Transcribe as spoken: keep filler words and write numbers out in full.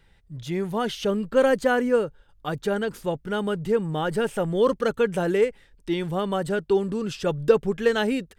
जेव्हा शंकराचार्य अचानक स्वप्नामध्ये माझ्यासमोर प्रकट झाले तेव्हा माझ्या तोंडून शब्द फुटले नाहीत.